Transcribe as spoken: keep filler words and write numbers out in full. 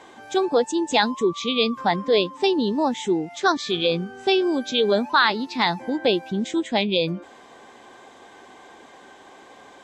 中国金奖主持人团队非你莫属，创始人非物质文化遗产湖北评书传人。